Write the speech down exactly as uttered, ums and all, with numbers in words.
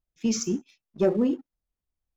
edifici i avui